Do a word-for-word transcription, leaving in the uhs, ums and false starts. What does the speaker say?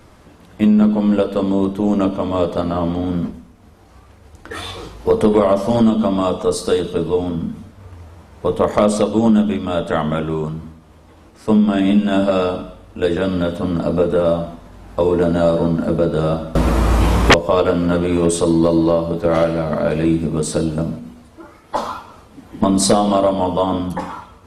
इन्नकुम लतमूतून कमा तनामून व तुबअसून कमा तस्तयक़िज़ून व तुहासबून बिमा तअमलून सुम्मा इन्नहा लजन्नतुन अबदा औ लनारुन अबदा व क़ाला अन्नबिय्यु सल्लल्लाहु तआला अलैहि वसल्लम मन साम रमज़ान